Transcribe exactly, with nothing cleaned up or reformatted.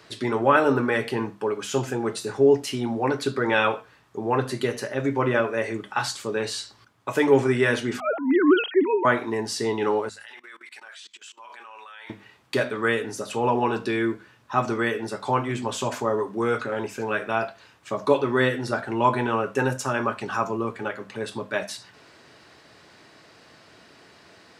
It's been a while in the making, but it was something which the whole team wanted to bring out and wanted to get to everybody out there who'd asked for this. I think over the years we've writing in saying, you know, is there any way we can actually just log in online, get the ratings? That's all I want to do, have the ratings. I can't use my software at work or anything like that. If I've got the ratings, I can log in on a dinner time, I can have a look and I can place my bets.